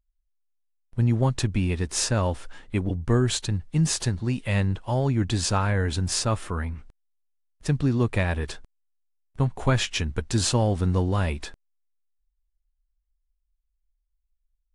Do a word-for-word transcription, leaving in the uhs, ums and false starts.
When you want to be it itself, it will burst and instantly end all your desires and suffering. Simply look at it. Don't question, but dissolve in the light.